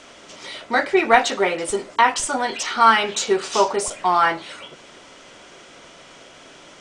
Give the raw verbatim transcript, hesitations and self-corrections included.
Mercury retrograde is an excellent time to focus on